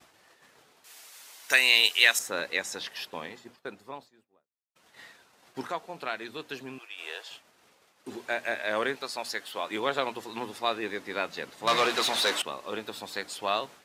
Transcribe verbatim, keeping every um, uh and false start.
têm essa, essas questões e, portanto, vão se isolar. Porque, ao contrário de outras minorias, a, a, a orientação sexual, e agora já não estou, não estou a falar de identidade de género, estou a falar de orientação sexual. A orientação sexual